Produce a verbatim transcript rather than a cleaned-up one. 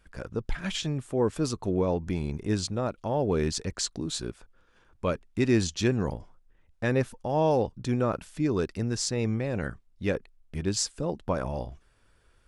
The passion for physical well-being is not always exclusive, but it is general, and if all do not feel it in the same manner, yet it is felt by all.